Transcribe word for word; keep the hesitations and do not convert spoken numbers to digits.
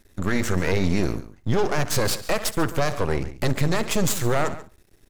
degree from A U, you'll access expert faculty and connections throughout